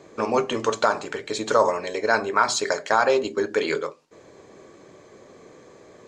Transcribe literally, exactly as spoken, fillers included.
Sono molto importanti perché si trovano nelle grandi masse calcaree di quel periodo.